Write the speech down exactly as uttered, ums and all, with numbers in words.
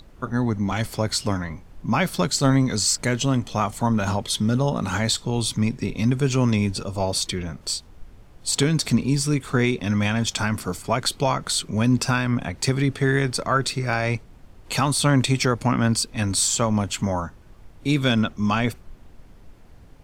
Partner with MyFlex Learning. MyFlex Learning is a scheduling platform that helps middle and high schools meet the individual needs of all students. Students can easily create and manage time for flex blocks, win time, activity periods, R T I, counselor and teacher appointments, and so much more. Even My